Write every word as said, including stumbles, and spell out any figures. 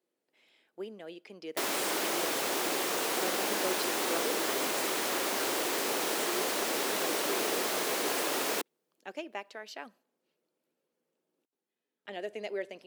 We know you can do that. Or you can go to growth. Okay, back to our show. Another thing that we were thinking